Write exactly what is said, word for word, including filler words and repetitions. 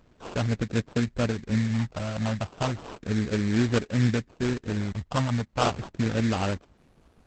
سهل فكرة فلتر ان انت ما تدخلش اليوزر اندكس القمم بتاع اس كيو ال على